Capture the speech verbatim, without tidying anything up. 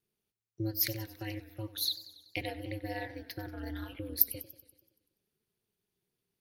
Mozilla Firefox erabili behar dituen ordenagailu guztiak.